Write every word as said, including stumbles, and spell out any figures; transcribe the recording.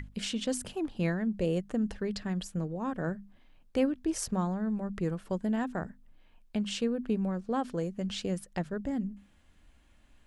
If she just came here and bathed them three times in the water, they would be smaller and more beautiful than ever, and she would be more lovely than she has ever been.